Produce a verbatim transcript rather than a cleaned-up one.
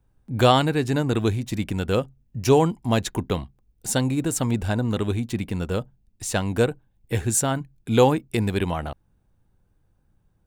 ഗാനരചന നിർവഹിച്ചിരിക്കുന്നത് ജോൺ മജ്കുട്ടും സംഗീതസംവിധാനം നിർവഹിച്ചിരിക്കുന്നത് ശങ്കർ, എഹ്സാൻ, ലോയ് എന്നിവരുമാണ്.